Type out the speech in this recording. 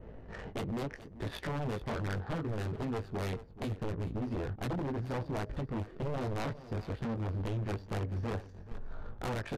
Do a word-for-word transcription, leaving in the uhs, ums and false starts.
It makes destroying a partner and hurting them in this way infinitely easier. I believe this is also why particularly female narcissists are some of the most dangerous that exist. I would actually